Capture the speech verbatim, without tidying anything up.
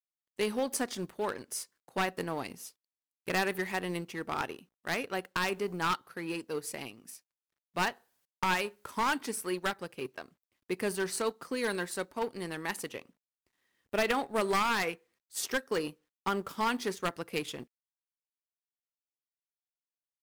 They hold such importance. Quiet the noise. Get out of your head and into your body, right? Like, I did not create those sayings, but I consciously replicate them because they're so clear and they're so potent in their messaging. But I don't rely strictly on conscious replication.